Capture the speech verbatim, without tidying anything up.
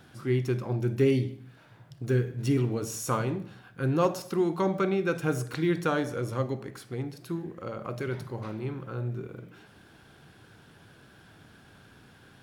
created on the day the deal was signed, and not through a company that has clear ties, as Hagop explained, to uh, Ateret Kohanim and uh,